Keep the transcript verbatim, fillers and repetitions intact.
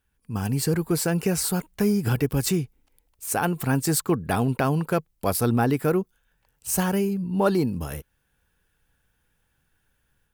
मानिसहरूको सङ्ख्या स्वात्तै घटेपछि San Francisco डाउनटाउनका पसल मालिकहरू साह्रै मलिन भए।